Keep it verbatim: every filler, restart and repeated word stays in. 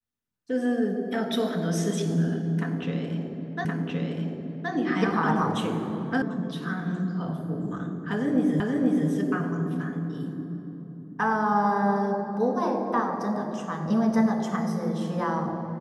就是要做很多事情的感觉。那感觉，那你还要跑来跑去，呃，穿和服吗？还是你只还是你只是帮忙翻译？呃，不会到真的穿，因为真的穿是需要